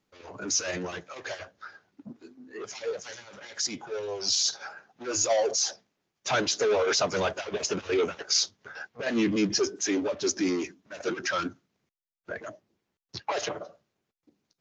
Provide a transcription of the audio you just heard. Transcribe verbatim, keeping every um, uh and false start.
and saying like, okay, if I, if I have X equals result times four or something like that, what's the value of X? Then you need to see what does the method return. There you go. Question.